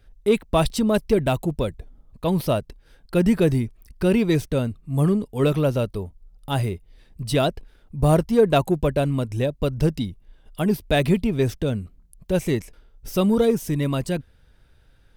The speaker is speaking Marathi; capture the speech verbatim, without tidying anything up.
एक पाश्चिमात्य डाकूपट कंसात कधीकधी 'करी वेस्टर्न' म्हणून ओळखला जातो आहे, ज्यात भारतीय डाकूपटांमधल्या पद्धती आणि स्पॅघेटी वेस्टर्न तसेच समुराई सिनेमाच्या